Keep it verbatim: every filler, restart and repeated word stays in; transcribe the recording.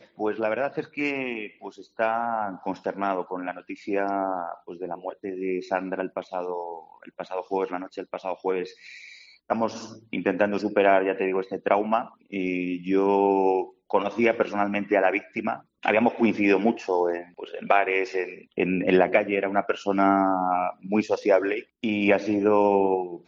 Pues la verdad es que pues está consternado con la noticia pues de la muerte de Sandra el pasado el pasado jueves, la noche del pasado jueves. Estamos intentando superar, ya te digo, este trauma. Y yo conocía personalmente a la víctima. Habíamos coincidido mucho en, pues, en bares, en, en, en la calle. Era una persona muy sociable y ha sido